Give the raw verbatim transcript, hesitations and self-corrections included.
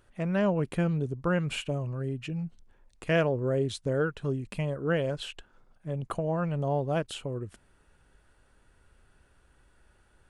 And now we come to the Brimstone region. Cattle raised there till you can't rest, and corn and all that sort of